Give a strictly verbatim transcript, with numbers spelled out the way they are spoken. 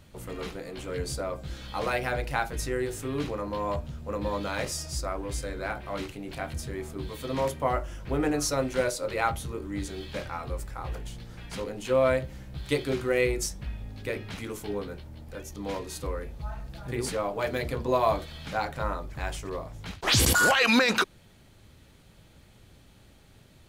For a little bit, enjoy yourself. I like having cafeteria food when I'm all when I'm all nice, so I will say that, all you can eat cafeteria food. But for the most part, women in sundress are the absolute reason that I love college. So enjoy, get good grades, get beautiful women. That's the moral of the story. Peace, y'all. white men can blog dot com. Asher Roth. White men.